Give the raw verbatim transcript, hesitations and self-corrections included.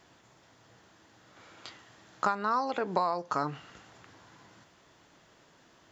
канал рыбалка